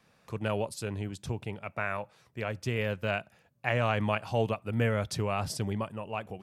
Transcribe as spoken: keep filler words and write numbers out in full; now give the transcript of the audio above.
called Nell Watson, who was talking about the idea that A I might hold up the mirror to us and we might not like what